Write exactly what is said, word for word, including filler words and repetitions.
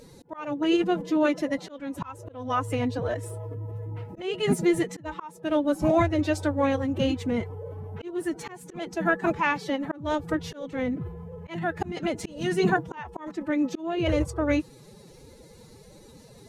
brought a wave of joy to the Children's Hospital Los Angeles. Megan's visit to the hospital was more than just a royal engagement. It was a testament to her compassion, her love for children, and her commitment to using her platform to bring joy and inspiration